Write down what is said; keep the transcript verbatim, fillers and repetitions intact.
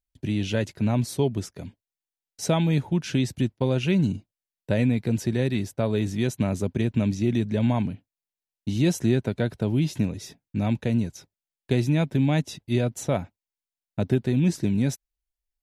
приезжать к нам с обыском. Самые худшие из предположений – тайной канцелярии стало известно о запретном зелье для мамы. Если это как-то выяснилось, нам конец. Казнят и мать, и отца. От этой мысли мне